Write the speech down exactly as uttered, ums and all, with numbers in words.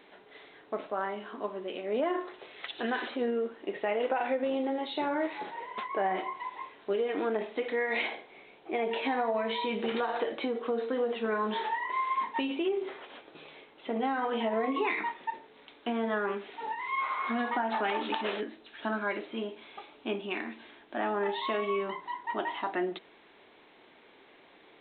or fly over the area. I'm not too excited about her being in the shower, but we didn't want to stick her in a kennel where she'd be locked up too closely with her own feces. So now we have her in here. And um, I have a flashlight because it's kind of hard to see in here. But I want to show you what's happened.